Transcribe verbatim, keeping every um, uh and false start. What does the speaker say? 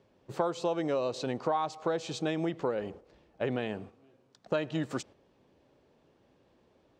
first loving us, and in Christ's precious name we pray. Amen. Thank you for